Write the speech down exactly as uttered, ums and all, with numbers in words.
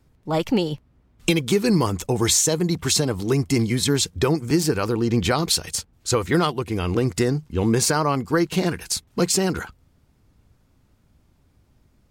like me. In a given month, over seventy percent of LinkedIn users don't visit other leading job sites. So if you're not looking on LinkedIn, you'll miss out on great candidates like Sandra.